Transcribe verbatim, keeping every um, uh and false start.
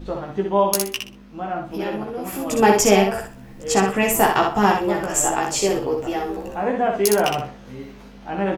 Matek chakre sa apar nyaka sa achiel odhiambo.